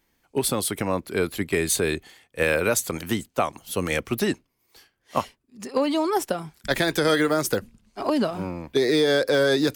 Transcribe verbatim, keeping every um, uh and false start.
Och sen så kan man eh, trycka i sig eh, resten, vitan, som är protein. Ah. Och Jonas då? Jag kan inte höger och vänster. Oj då. Mm. Det är eh,